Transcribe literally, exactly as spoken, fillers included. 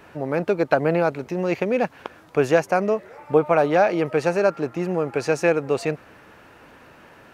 Un momento que también iba a atletismo, dije, mira, pues ya estando, voy para allá y empecé a hacer atletismo, empecé a hacer doscientos.